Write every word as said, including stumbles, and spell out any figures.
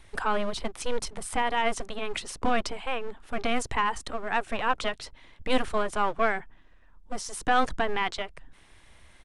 melancholy which had seemed to the sad eyes of the anxious boy to hang, for days past, over every object, beautiful as all were, was dispelled by magic.